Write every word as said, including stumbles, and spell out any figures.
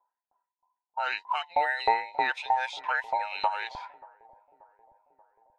I hope you are watching this carefully, guys.